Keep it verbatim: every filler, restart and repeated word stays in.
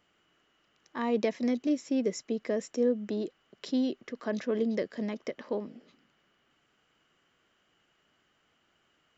I definitely see the speakers still be key to controlling the connected home